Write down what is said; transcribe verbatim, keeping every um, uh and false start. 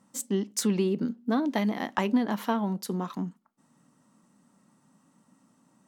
zu leben, ne? Deine eigenen Erfahrungen zu machen.